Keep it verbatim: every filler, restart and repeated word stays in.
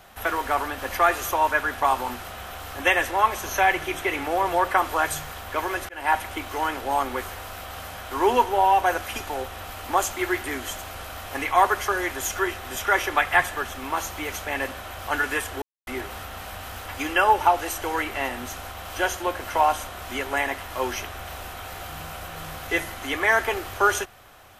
federal government that tries to solve every problem. And then as long as society keeps getting more and more complex, government's going to have to keep growing along with it. The rule of law by the people must be reduced, and the arbitrary discre discretion by experts must be expanded under this worldview. You know how this story ends. Just look across the Atlantic Ocean. If the American person